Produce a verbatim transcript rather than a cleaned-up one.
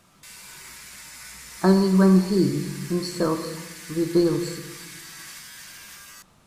Only when He Himself reveals